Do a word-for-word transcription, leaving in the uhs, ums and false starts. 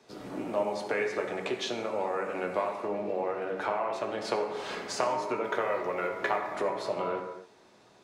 normal space, like in a kitchen or in a bathroom or in a car or something. So sounds that occur when a cut drops on a